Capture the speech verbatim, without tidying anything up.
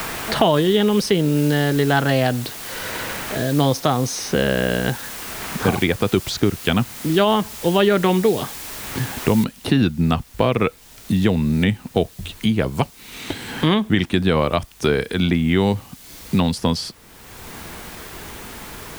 tar ju genom sin eh, lilla räd eh, någonstans eh, ja. retat upp skurkarna. Ja, och vad gör de då? De kidnappar Johnny och Eva. Mm. Vilket gör att eh, Leo någonstans